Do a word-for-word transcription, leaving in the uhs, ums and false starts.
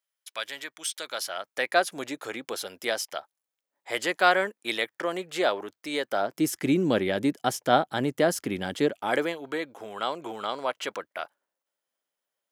वाचपाचें जें पुस्तक आसा तेकाच म्हजी खरी पसंती आसता. हेजें कारण इलॅक्ट्रॉनिक जी आवृत्ती येता ती स्क्रीन मर्यादीत आसता आनी त्या स्क्रिनाचेर आडवें उबें घुंवडावन घुंवडावन वाचचें पडटा.